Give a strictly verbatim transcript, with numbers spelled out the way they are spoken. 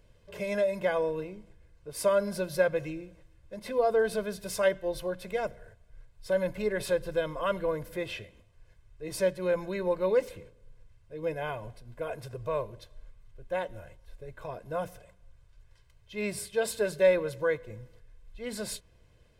Cana in Galilee, the sons of Zebedee, and two others of his disciples were together. Simon Peter said to them, "I'm going fishing." They said to him, "We will go with you." They went out and got into the boat, but that night they caught nothing. Jesus, just as day was breaking, Jesus